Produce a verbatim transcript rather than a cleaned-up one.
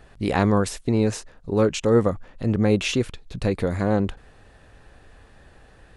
The amorous Phineas lurched over and made shift to take her hand.